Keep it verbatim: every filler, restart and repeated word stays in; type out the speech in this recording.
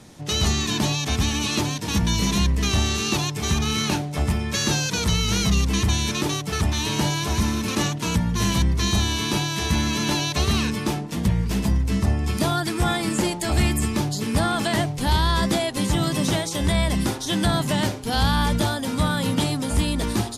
Je n'en veux pas, donne-moi une limousine.